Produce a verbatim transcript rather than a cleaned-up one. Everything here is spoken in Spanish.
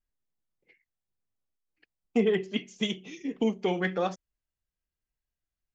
Sí, sí, justo me estaba